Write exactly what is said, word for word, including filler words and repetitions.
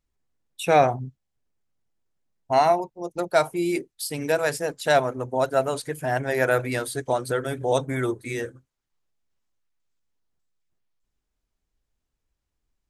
अच्छा। हाँ वो तो मतलब काफी सिंगर वैसे अच्छा है, मतलब बहुत ज्यादा उसके फैन वगैरह भी हैं, उसके कॉन्सर्ट में भी बहुत भीड़ होती है।